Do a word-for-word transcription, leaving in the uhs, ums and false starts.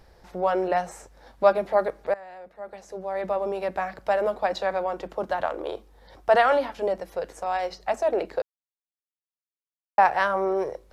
one less work in prog uh, progress to worry about when we get back, but I'm not quite sure if I want to put that on me. But I only have to knit the foot, so I, I certainly could. Yeah, um,